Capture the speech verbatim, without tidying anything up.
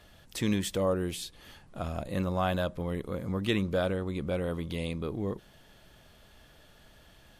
Two new starters uh, in the lineup, and we're, and we're getting better. We get better every game, but we're